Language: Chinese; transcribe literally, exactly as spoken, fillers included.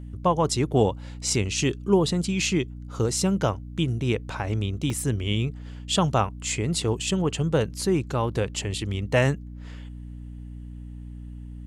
报告结果显示，洛杉矶市和香港并列排名第四名，上榜全球生活成本最高的城市名单。